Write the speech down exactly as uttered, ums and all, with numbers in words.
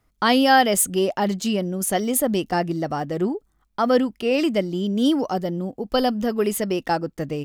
ಐ.ಆರ್.ಎಸ್.ಗೆ ಅರ್ಜಿಯನ್ನು ಸಲ್ಲಿಸಬೇಕಾಗಿಲ್ಲವಾದರೂ, ಅವರು ಕೇಳಿದಲ್ಲಿ ನೀವು ಅದನ್ನು ಉಪಲಬ್ಧಗೊಳಿಸಬೇಕಾಗುತ್ತದೆ.